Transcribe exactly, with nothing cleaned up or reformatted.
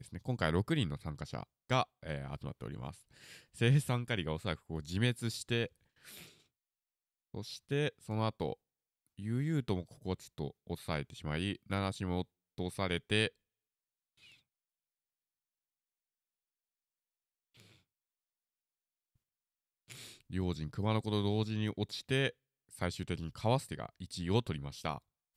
ですね、今回ろくにんの参加者が、えー、集まっております。生産カリがおそらくこう自滅して、そしてその後、悠々ともここをちょっと押さえてしまい、ナナシも落とされて、両陣熊の子と同時に落ちて、最終的にカワステがいちいを取りました。